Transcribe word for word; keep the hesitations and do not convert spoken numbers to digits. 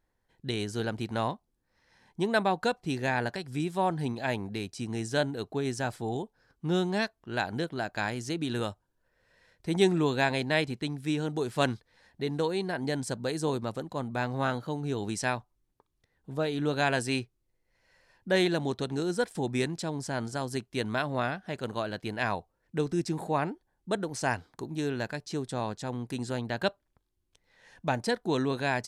để rồi làm thịt nó. Những năm bao cấp thì gà là cách ví von hình ảnh để chỉ người dân ở quê ra phố, ngơ ngác, lạ nước lạ cái, dễ bị lừa. Thế nhưng lùa gà ngày nay thì tinh vi hơn bội phần, đến nỗi nạn nhân sập bẫy rồi mà vẫn còn bàng hoàng không hiểu vì sao. Vậy lùa gà là gì? Đây là một thuật ngữ rất phổ biến trong sàn giao dịch tiền mã hóa hay còn gọi là tiền ảo, đầu tư chứng khoán, bất động sản cũng như là các chiêu trò trong kinh doanh đa cấp. Bản chất của lùa gà